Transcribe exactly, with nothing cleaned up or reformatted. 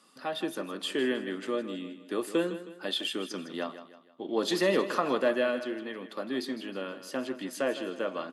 他是怎么确认？比如说你得分，还是说怎么样？我我之前有看过大家就是那种团队性质的，像是比赛似的在玩，